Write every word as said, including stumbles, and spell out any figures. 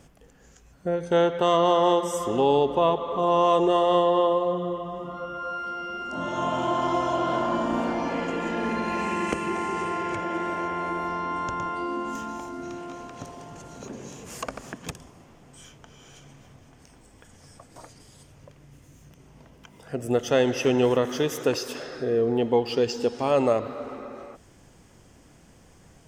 Это слово Пана. Адзначаем сёння ўрачыстасць небаўшэсця Пана.